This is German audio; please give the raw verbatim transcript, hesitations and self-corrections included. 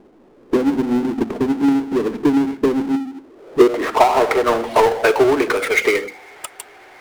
wenn genügend betrunken ihre Stimme spenden, würden die Spracherkennung auch Alkoholiker verstehen.